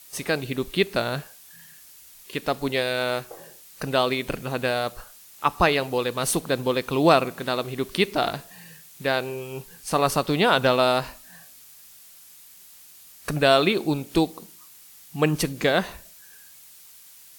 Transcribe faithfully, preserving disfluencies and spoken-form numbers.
sikan di hidup kita, kita punya kendali terhadap apa yang boleh masuk dan boleh keluar ke dalam hidup kita. Dan salah satunya adalah kendali untuk mencegah